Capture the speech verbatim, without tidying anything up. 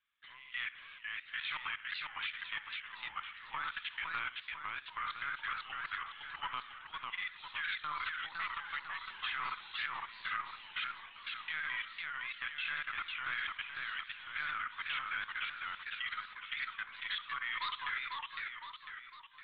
Веселые, веселые, веселые, веселые, сколько тебе нравится, нравится, нравится, сколько миллионов, миллионов, миллионов, черт, черт, черт, черт, я читаю, я читаю, я читаю, я читаю, почитаю, почитаю, истории, истории, истории.